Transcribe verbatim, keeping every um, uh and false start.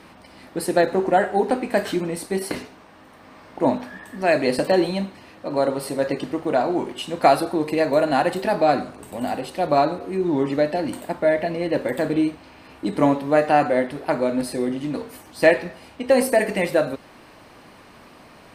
Você vai procurar outro aplicativo nesse P C. Pronto, vai abrir essa telinha. Agora você vai ter que procurar o Word. No caso eu coloquei agora na área de trabalho. Eu vou na área de trabalho e o Word vai estar ali. Aperta nele, aperta abrir e pronto, vai estar aberto agora no seu Word de novo, certo? Então eu espero que tenha ajudado você.